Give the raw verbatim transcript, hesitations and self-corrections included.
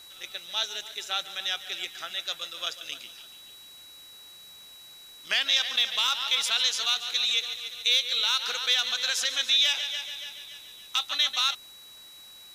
लेकिन माजरत के साथ मैंने आपके लिए खाने का बंदोबस्त नहीं किया। मैंने अपने बाप के इसाले सवाब के लिए एक लाख रुपया मदरसे में दिया, अपने बाप